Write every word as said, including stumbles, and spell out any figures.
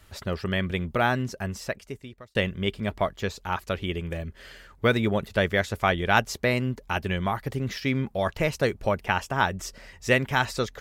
Listeners remembering brands and sixty-three percent making a purchase after hearing them. Whether you want to diversify your ad spend, add a new marketing stream, or test out podcast ads, Zencastr's